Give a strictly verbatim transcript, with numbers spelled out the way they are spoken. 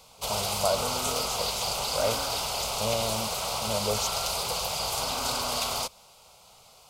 um, by the legislature, right? And, you know, there's